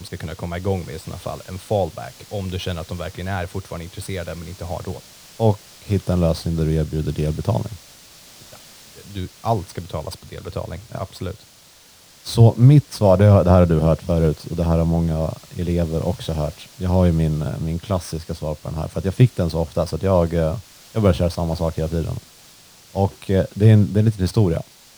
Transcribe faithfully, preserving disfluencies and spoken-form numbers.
ska kunna komma igång med i sådana fall en fallback om du känner att de verkligen är fortfarande intresserade men inte har råd. Och hitta en lösning där du erbjuder delbetalning. Ja, du, allt ska betalas på delbetalning, ja. Absolut. Så mitt svar, det, det här har du hört förut och det här har många elever också hört. Jag har ju min, min klassiska svar på den här för att jag fick den så ofta så att jag, jag börjar köra samma sak hela tiden. Och det är en, det är en liten historia.